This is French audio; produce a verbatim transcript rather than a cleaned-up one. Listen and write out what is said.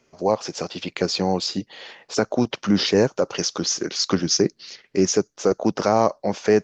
avoir cette certification aussi. Ça coûte plus cher, d'après ce que, c'est- ce que je sais, et ça, ça coûtera en fait